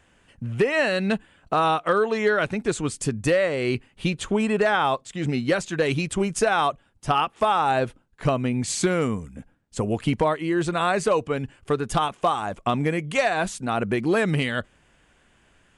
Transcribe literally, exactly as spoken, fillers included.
Then uh, earlier, I think this was today, he tweeted out, excuse me, yesterday, he tweets out, top five coming soon. So we'll keep our ears and eyes open for the top five. I'm going to guess, not a big limb here,